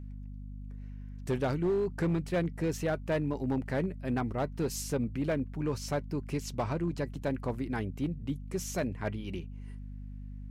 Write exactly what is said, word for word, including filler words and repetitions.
Terdahulu, Kementerian Kesihatan mengumumkan enam ratus sembilan puluh satu kes baharu jangkitan COVID sembilan belas dikesan hari ini.